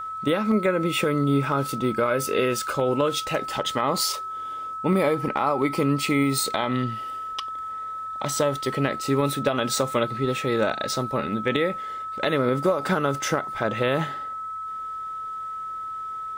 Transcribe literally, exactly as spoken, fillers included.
The app I'm going to be showing you how to do, guys, is called Logitech Touch Mouse. When we open it out, we can choose um, a server to connect to. Once we download the software on our computer, I'll show you that at some point in the video. But anyway, we've got a kind of trackpad here.